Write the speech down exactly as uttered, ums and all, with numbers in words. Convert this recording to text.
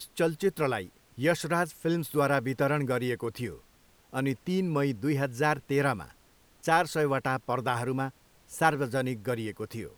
चलचित्रलाई यशराज फिल्म्सद्वारा वितरण गरिएको थियो अनि तिन मई दुई हजार तेह्रमा चार सयवटा पर्दाहरूमा सार्वजनिक गरिएको थियो।